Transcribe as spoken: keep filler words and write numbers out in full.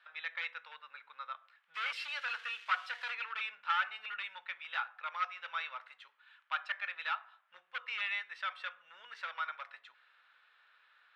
വിലക്കയറ്റ തോത് നിൽക്കുന്നത്. ദേശീയ തലത്തിൽ പച്ചക്കറികളുടെയും ധാന്യങ്ങളുടെയും ഒക്കെ വില ക്രമാതീതമായി വർദ്ധിച്ചു. പച്ചക്കറി വില മുപ്പത്തിയേഴ് ദശാംശം മൂന്ന് ശതമാനം വർദ്ധിച്ചു.